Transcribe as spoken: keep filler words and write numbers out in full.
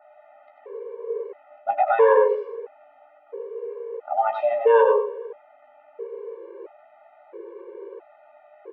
Look at my eyes. I want you to know